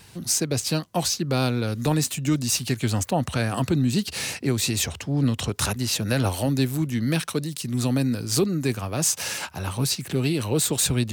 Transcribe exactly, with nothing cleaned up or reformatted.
Sébastien Orsibal dans les studios d'ici quelques instants après un peu de musique et aussi et surtout notre traditionnel rendez-vous du mercredi qui nous emmène zone des Gravasses à la recyclerie ressourcerie du